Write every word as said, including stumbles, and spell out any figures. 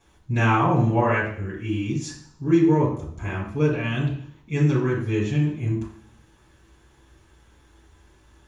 Now, more at her ease, rewrote the pamphlet, and in the revision improved